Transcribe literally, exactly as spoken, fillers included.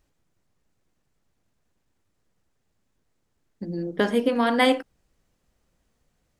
Ừ, tôi thấy cái món đấy